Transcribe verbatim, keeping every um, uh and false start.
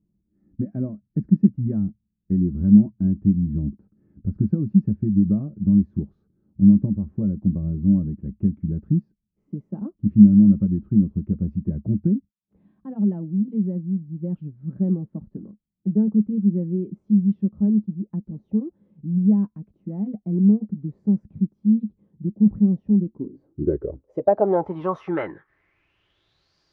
Mais alors, est-ce que cette I A, elle est vraiment intelligente? Parce que ça aussi, ça fait débat dans les sources. On entend parfois la comparaison avec la calculatrice, C'est ça. qui finalement n'a pas détruit notre capacité à compter. Alors là, oui, les avis divergent vraiment fortement. D'un côté, vous avez Sylvie Chokron qui dit attention, l'I A actuelle, elle manque de sens critique, de compréhension des causes. D'accord. C'est pas comme l'intelligence humaine.